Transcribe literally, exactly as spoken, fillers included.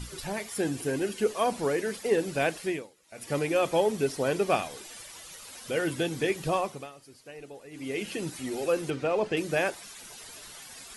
tax incentives to operators in that field. That's coming up on This Land of Ours. There has been big talk about sustainable aviation fuel and developing that